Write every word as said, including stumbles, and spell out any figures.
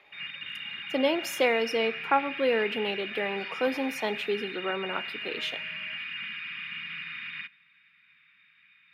The name Ceresay probably originated during the closing centuries of the Roman occupation.